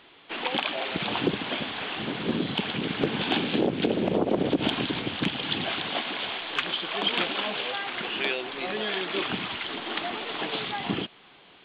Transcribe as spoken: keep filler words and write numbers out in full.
Żyją